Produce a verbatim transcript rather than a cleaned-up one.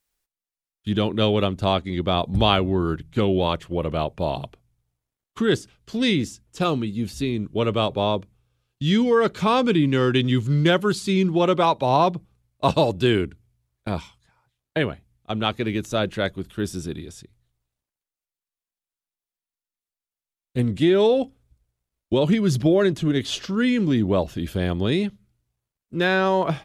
If you don't know what I'm talking about, my word, go watch What About Bob. Chris, please tell me you've seen What About Bob? You are a comedy nerd and you've never seen What About Bob? Oh, dude. Oh, God. Anyway, I'm not going to get sidetracked with Chris's idiocy. And Gil, well, he was born into an extremely wealthy family. Now,